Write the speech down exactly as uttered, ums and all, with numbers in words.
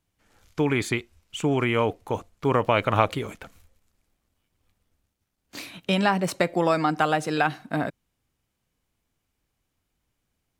tulisi suuri joukko turvapaikanhakijoita? En lähde spekuloimaan tällaisilla